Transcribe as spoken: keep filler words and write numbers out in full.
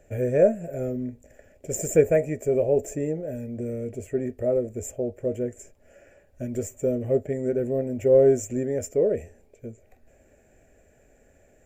Yeah, um, just to say thank you to the whole team, and uh, just really proud of this whole project, and just um, hoping that everyone enjoys leaving a story. Cheers.